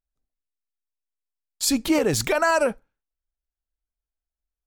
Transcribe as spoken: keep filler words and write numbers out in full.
Si quieres ganar,